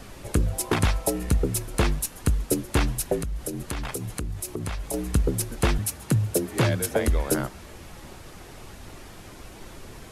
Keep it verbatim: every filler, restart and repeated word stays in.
Yeah, this ain't gonna happen.